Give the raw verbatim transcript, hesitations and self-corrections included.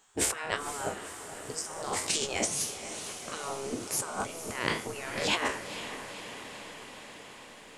five hour sort of tedious um something that we already have.